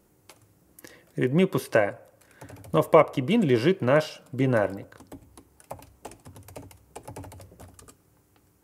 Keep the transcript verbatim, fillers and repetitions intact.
Readme пустая. Но в папке bin лежит наш бинарник.